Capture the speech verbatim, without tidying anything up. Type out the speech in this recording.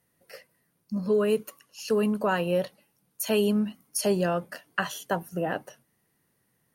Nghlwyd, llwyn gwair, teim, taeog, alldafliad.